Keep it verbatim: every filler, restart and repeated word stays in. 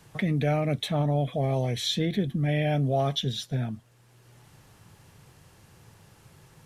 Walking down a tunnel while a seated man watches them.